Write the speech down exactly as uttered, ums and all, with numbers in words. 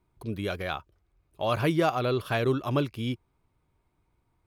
دیا گیا اور حی علی الخیر العمل کی